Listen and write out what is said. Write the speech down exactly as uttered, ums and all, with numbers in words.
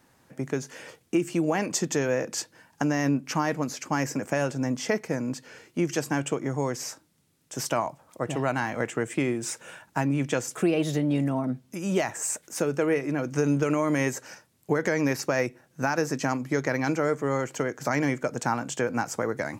Because if you went to do it and then tried once or twice and it failed and then chickened, you've just now taught your horse to stop or to yeah. run out or to refuse, and you've just created a new norm. Yes. So there is, you know, the, the norm is we're going this way. That is a jump. You're getting under over or through it because I know you've got the talent to do it, and that's the way we're going.